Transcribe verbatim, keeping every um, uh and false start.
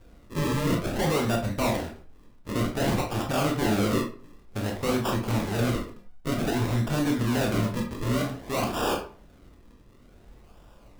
It is intended level, brush.